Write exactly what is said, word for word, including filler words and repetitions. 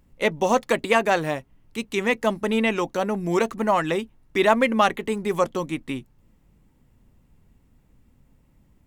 ਇਹ ਬਹੁਤ ਘਟੀਆ ਗੱਲ ਹੈ ਕਿ ਕਿਵੇਂ ਕੰਪਨੀ ਨੇ ਲੋਕਾਂ ਨੂੰ ਮੂਰਖ ਬਣਾਉਣ ਲਈ ਪਿਰਾਮਿਡ ਮਾਰਕੀਟਿੰਗ ਦੀ ਵਰਤੋਂ ਕੀਤੀ।